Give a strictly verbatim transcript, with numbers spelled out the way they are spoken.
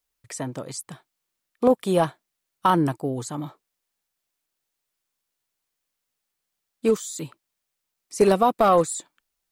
yhdeksäntoista. Lukija Anna Kuusamo. Jussi. Sillä vapaus